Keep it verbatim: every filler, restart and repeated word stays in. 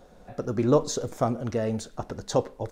but there'll be lots of fun and games up at the top of